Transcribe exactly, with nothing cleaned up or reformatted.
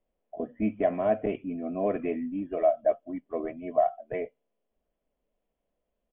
così chiamate in onore dell'isola da cui proveniva re